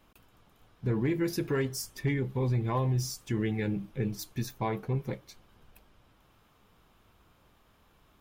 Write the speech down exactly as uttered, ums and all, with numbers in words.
The river separates two opposing armies during an unspecified conflict.